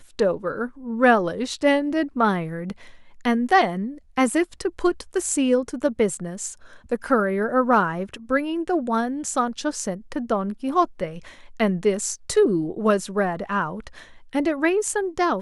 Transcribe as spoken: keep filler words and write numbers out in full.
sniffed over, relished, and admired, and then, as if to put the seal to the business, the courier arrived, bringing the one Sancho sent to Don Quixote, and this, too, was read out, and it raised some doubt